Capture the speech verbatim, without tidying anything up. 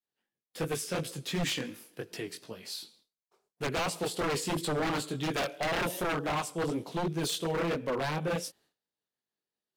to the substitution that takes place. The gospel story seems to want us to do that. All four gospels include this story of Barabbas.